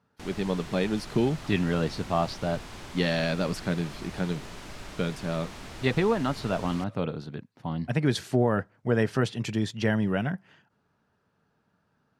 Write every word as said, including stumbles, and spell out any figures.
with him on the plane was cool. Didn't really surpass that. Yeah, that was kind of, it kind of burnt out. Yeah, people went nuts for that one. I thought it was a bit fine. I think it was four where they first introduced Jeremy Renner.